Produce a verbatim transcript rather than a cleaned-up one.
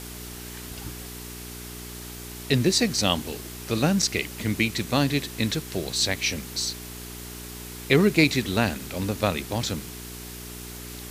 In this example, the landscape can be divided into four sections. Irrigated land on the valley bottom,